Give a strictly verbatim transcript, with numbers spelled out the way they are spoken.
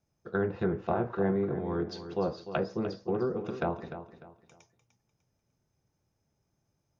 Earned him five Grammy Awards plus Iceland's Order of the Falcon.